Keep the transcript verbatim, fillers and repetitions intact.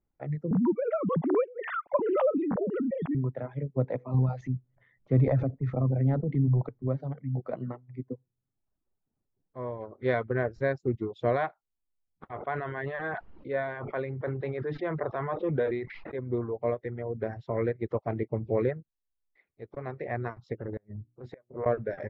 Kan itu minggu terakhir buat evaluasi. Jadi efektif programnya tuh di minggu kedua sampai minggu keenam gitu. Oh, ya benar, saya setuju. Soalnya apa namanya ya paling penting itu sih yang pertama tuh dari tim dulu. Kalau timnya udah solid gitu kan dikumpulin, itu nanti enak sih kerjanya. Terus yang perlu ada